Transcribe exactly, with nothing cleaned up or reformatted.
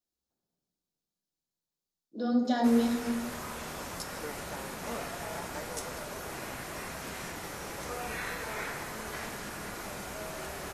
ดวงจันทร์ไหมคะ